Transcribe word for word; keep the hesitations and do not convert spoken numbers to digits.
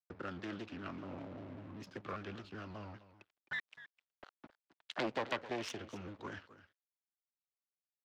prandelli che mi hanno, queste prandelli che mi hanno aiutato a crescere comunque.